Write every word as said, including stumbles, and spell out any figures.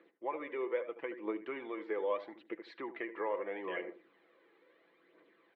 What do we do about the people who do lose their licence but still keep driving anyway? Yeah.